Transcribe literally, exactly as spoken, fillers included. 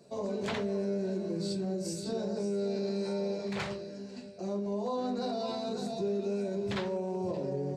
نشستم امان از دل پای